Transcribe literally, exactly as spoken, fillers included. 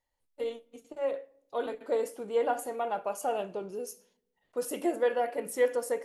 que hice o la que estudié la semana pasada, entonces, pues sí que es verdad que en ciertos